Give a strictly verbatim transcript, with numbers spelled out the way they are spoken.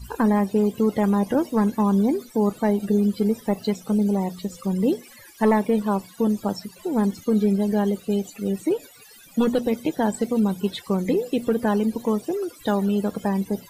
అలాగే two tomatoes, one onion, four five green chillies cut చేసుకొని ఇందులో యాడ్ చేసుకోండి. అలాగే హాఫ్ స్పూన్ పసుపు, one spoon ginger garlic paste వేసి మూత పెట్టి కాసేపు మగ్గించుకోండి. ఇప్పుడు తాలింపు కోసం స్టవ్ మీద ఒక ప్యాన్ పెట్టి